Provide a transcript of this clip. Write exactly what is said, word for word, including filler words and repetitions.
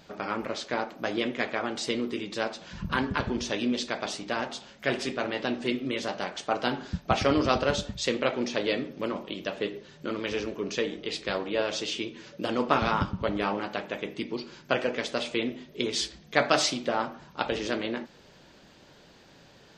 per pagar un rescat, veiem que acaben sent utilitzats en aconseguir més capacitats que els hi permeten fer més atacs. Per tant, per això nosaltres sempre aconsellem, bueno, i de fet no només és un consell, és que hauria de ser així, de no pagar quan hi ha un atac d'aquest tipus, perquè el que estàs fent és capacitar a precisament